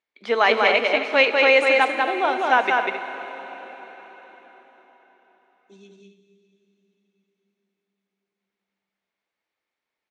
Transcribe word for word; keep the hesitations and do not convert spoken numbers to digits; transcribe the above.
de live, de live action foi, foi, foi esse da, da Mulan, sabe? sabe? E...